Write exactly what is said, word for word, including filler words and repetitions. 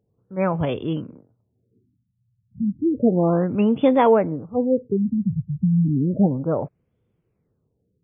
没有回应，你可能明天再问你，或是今天你可能就有。